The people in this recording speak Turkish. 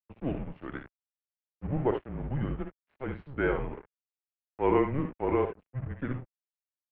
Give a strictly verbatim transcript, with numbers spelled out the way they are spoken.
nasıl olduğunu söyledi. Cumhurbaşkanının bu yönde sayısız beyanı var. Paranı, para, ülkenin